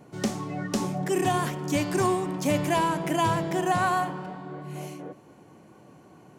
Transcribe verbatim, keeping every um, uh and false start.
Krakki, krúki, krak, krak, krak.